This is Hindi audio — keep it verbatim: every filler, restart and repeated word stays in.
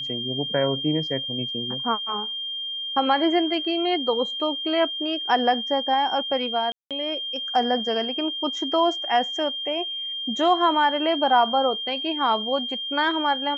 चाहिए, वो प्रायोरिटी में सेट होनी चाहिए। हाँ, हमारी जिंदगी में दोस्तों के लिए अपनी एक अलग जगह है और परिवार के लिए एक अलग जगह, लेकिन कुछ दोस्त ऐसे होते हैं जो हमारे लिए बराबर होते हैं कि हाँ, वो जितना हमारे लिए